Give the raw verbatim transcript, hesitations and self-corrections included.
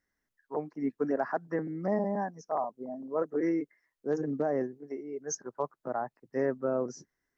ممكن يكون إلى حد ما يعني صعب، يعني برضه إيه، لازم بقى يا زميلي إيه نصرف أكتر على الكتابة